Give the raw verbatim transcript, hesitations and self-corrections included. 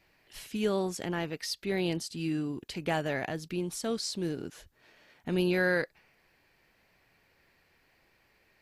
feels, and I've experienced you together as being so smooth. I mean, you're